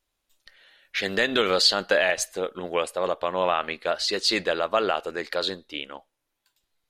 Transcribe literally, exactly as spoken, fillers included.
Scendendo il versante est lungo la strada panoramica si accede alla vallata del Casentino.